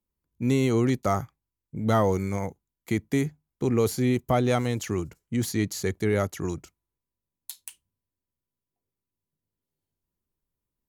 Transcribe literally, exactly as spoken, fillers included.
ní oríta gba ọ̀nà kété tó lọ sí Parliament Road, U C H Secretariat Road.